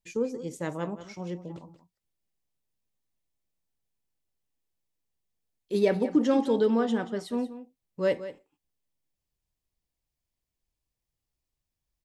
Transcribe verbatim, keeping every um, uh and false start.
chose et ça a vraiment tout changé pour moi. Et il y a beaucoup de gens autour de moi, j'ai l'impression. Ouais.